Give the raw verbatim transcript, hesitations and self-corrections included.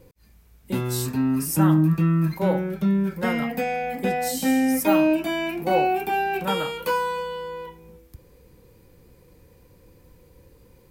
いちさんごなないちさんごなな